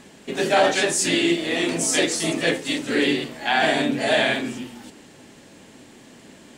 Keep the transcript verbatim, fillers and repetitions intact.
The Dutch at sea in sixteen fifty-three, and then